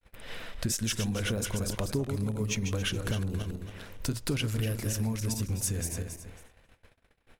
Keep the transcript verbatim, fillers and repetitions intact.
То есть слишком большая скорость потока и много очень больших камней. Тут тоже вряд ли сможешь достигнуть цели.